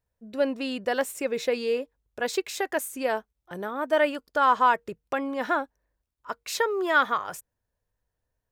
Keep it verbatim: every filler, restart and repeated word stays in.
द्वन्द्विदलस्य विषये प्रशिक्षकस्य अनादरयुक्ताः टिप्पण्यः अक्षम्याः आसन्।